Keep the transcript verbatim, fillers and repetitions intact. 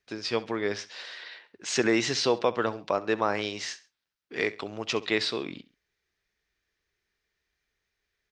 atención porque es, se le dice sopa, pero es un pan de maíz eh, con mucho queso y